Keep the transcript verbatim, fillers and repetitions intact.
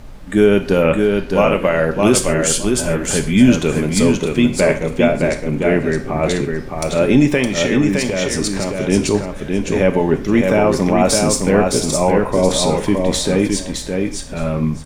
good, uh, good. A lot of our listeners, listeners have used them, and so the feedback I've gotten has been very, very positive. Very positive. Uh, anything to share with these guys is confidential. They have over three thousand licensed therapists all across fifty states.